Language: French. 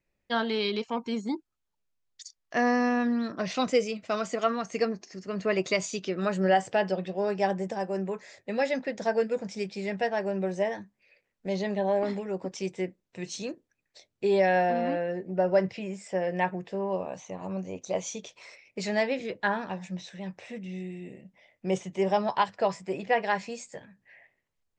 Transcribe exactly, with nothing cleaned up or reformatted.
Dans les les fantaisies? Hem, heu, fantasy, enfin moi c'est vraiment c'est comme t comme toi les classiques, moi je me lasse pas de reg regarder Dragon Ball. Mais moi j'aime que Dragon Ball quand il est petit, j'aime pas Dragon Ball Z, mais j'aime bien Dragon Ball, heu, quand il était petit et Mmh mh. heu, bah, One Piece, heu, Naruto, heu, c'est vraiment des classiques et j'en avais vu un, alors je me souviens plus du mais c'était vraiment hardcore, c'était hyper graphiste